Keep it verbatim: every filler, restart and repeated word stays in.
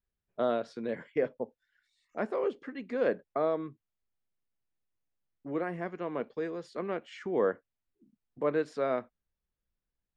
uh, scenario. I thought it was pretty good. Um, would I have it on my playlist? I'm not sure, but it's uh,